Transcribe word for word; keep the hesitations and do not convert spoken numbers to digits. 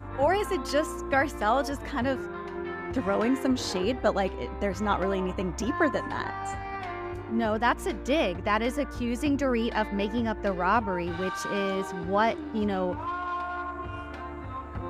Or is it just Garcelle just kind of throwing some shade, but like it, there's not really anything deeper than that? No, that's a dig. That is accusing Dorit of making up the robbery, which is what, you know,